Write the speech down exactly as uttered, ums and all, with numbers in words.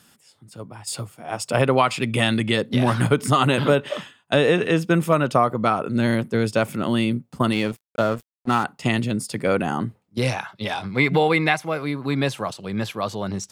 so so fast. I had to watch it again to get yeah. more notes on it, but it, it's been fun to talk about, and there there was definitely plenty of, of not tangents to go down. Yeah, yeah. We well, we that's what we we miss Russell. We miss Russell and his